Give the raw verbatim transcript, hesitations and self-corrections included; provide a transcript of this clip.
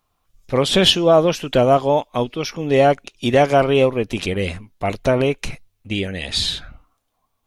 Prozesua adostuta dago hauteskundeak iragarri aurretik ere, Partalek dionez.